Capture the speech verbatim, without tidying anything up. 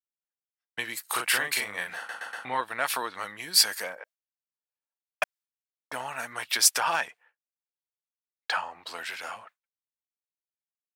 maybe quit drinking and more of an effort with my music, I, I, I might just die. Tom blurted out.